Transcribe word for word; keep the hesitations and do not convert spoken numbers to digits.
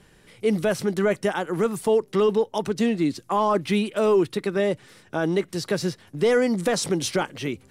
Investment Director at Riverfort Global Opportunities, R G O, ticker there. Uh, Nick discusses their investment strategy.